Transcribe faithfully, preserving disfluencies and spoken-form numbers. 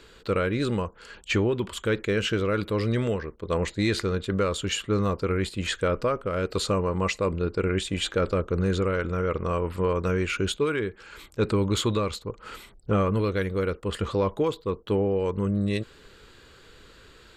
терроризма, чего допускать, конечно, Израиль тоже не может, потому что если на тебя осуществлена террористическая атака, а это самая масштабная террористическая атака на Израиль, наверное, в новейшей истории этого государства, ну, как они говорят, после Холокоста, то ну, не...